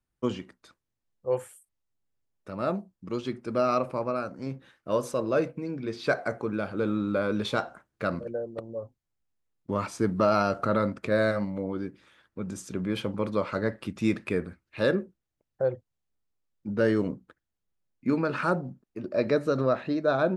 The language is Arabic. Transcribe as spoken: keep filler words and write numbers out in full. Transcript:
بروجكت. اوف. تمام. بروجكت بقى اعرف عباره عن ايه؟ اوصل لايتنينج للشقه كلها، لل... لشقه لا كامله. اله الا الله. واحسب بقى كارنت كام و... والديستريبيوشن برضه، حاجات كتير كده. حلو. حلو. ده يوم. يوم الحد الاجازه الوحيده